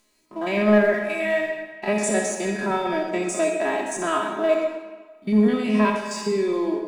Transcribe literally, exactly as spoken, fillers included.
glamour and excess income and things like that. It's not. Like, you really have to